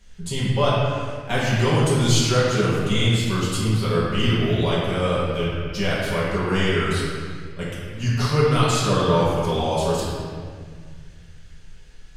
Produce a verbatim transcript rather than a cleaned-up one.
team. But as you go into this stretch of games versus teams that are beatable, like uh, the Jets, like the Raiders, like you could not start off with a loss versus